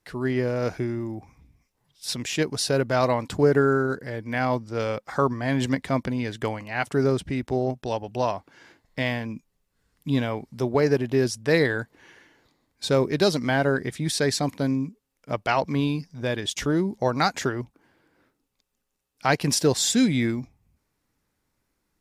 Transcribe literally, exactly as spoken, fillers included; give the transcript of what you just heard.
Korea who some shit was said about on Twitter, and now the her management company is going after those people, blah, blah, blah. And, you know, the way that it is there, so it doesn't matter if you say something about me that is true or not true, I can still sue you